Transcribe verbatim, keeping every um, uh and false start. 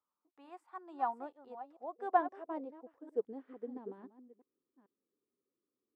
बे साननैयावनो एथ' गोबां खामानिखौ फोजोबनो हादों नामा?